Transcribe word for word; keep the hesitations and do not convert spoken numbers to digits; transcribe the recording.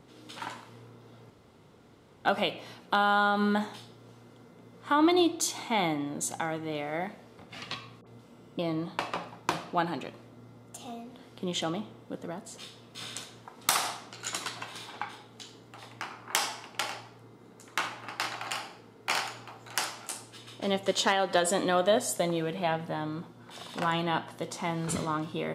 Okay, um, how many tens are there in one hundred? ten. Can you show me with the reds? And if the child doesn't know this, then you would have them line up the tens along here.